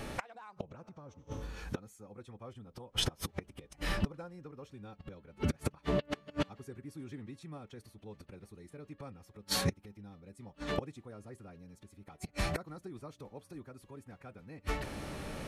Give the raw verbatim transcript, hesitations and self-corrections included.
Obrati pažnju. Danas obraćamo pažnju na to šta su etikete. Dobar dan i dobrodošli na Beograd Prespa. Ako se pripisuju živim bićima, često su plod predrasuda i stereotipa, nasuprot etiketi na, recimo, odeći koja zaista daje njene specifikacije. Kako nastaju, zašto opstaju, kada su korisne, a kada ne.